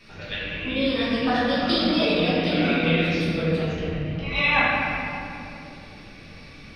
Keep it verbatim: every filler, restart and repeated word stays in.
Ini lagi pada meeting nih, meeting.